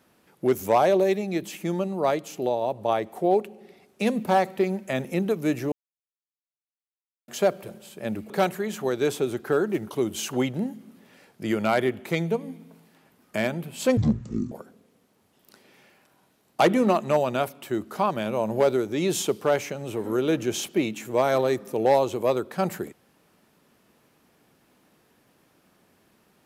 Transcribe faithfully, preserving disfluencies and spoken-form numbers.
with violating its human rights law by, quote, impacting an individual acceptance. And countries where this has occurred include Sweden, the United Kingdom, and Singapore. I do not know enough to comment on whether these suppressions of religious speech violate the laws of other countries.